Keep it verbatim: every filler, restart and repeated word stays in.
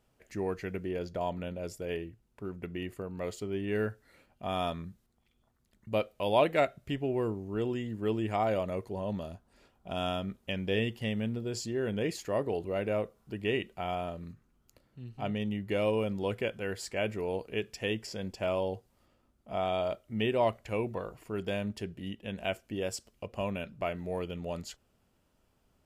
Georgia to be as dominant as they proved to be for most of the year. Um, but a lot of guy, people were really, really high on Oklahoma. Um, and they came into this year and they struggled right out the gate. Um, mm-hmm. I mean, you go and look at their schedule. It takes until uh, mid-October for them to beat an F B S opponent by more than one score.